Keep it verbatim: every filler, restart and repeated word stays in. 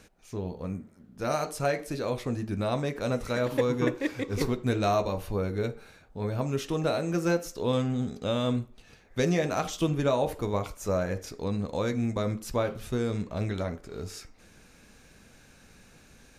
So, und da zeigt sich auch schon die Dynamik einer Dreierfolge. Es wird eine Laberfolge. Und wir haben eine Stunde angesetzt und ähm, wenn ihr in acht Stunden wieder aufgewacht seid und Eugen beim zweiten Film angelangt ist,